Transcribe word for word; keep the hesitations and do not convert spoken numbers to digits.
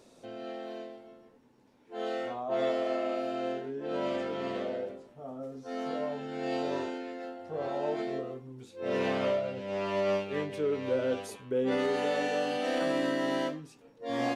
Internet's made of peace.